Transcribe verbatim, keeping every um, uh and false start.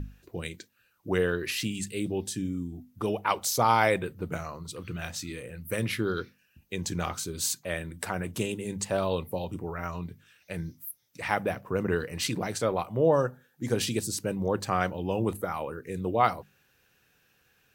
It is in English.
point where she's able to go outside the bounds of Demacia and venture into Noxus and kind of gain intel and follow people around and have that perimeter. And she likes that a lot more because she gets to spend more time alone with Valor in the wild.